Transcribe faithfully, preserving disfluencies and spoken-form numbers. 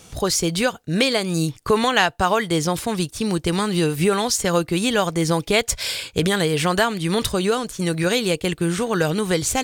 Procédure Mélanie. Comment la parole des enfants victimes ou témoins de violences s'est recueillie lors des enquêtes ? Eh bien, les gendarmes du Montreuilois ont inauguré il y a quelques jours leur nouvelle salle